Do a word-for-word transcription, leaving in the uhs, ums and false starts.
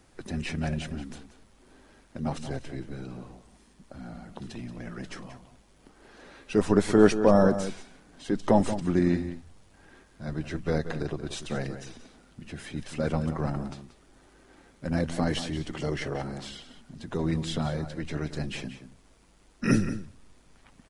attention management, and after that we will uh, continue with a ritual. So for the first part, sit comfortably uh, with your back a little bit straight, with your feet flat on the ground. And I advise you to close your eyes and to go inside with your attention.